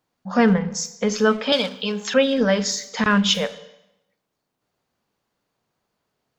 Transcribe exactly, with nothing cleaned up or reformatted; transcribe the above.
Clemens is located in Three Lakes Township.